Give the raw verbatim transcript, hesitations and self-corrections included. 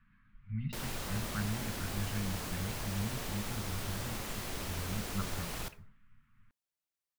Вместе по мере продвижения Союза мы не трудно должны быть на практике.